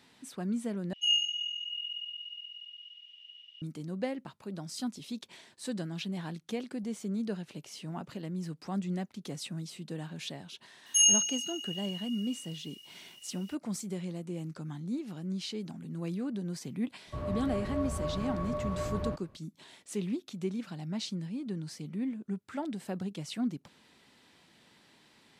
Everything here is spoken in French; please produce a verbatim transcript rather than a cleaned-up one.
soit mise à l'honneur. L'Unité Nobel, par prudence scientifique, se donne en général quelques décennies de réflexion après la mise au point d'une application issue de la recherche. Alors qu'est-ce donc que l'A R N messager ? Si on peut considérer l'A D N comme un livre niché dans le noyau de nos cellules, eh bien l'A R N messager en est une photocopie. C'est lui qui délivre à la machinerie de nos cellules le plan de fabrication des